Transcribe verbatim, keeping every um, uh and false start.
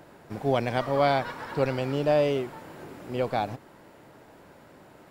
สมควรนะครับเพราะว่าทัวร์นาเมนต์นี้ได้มีโอกาส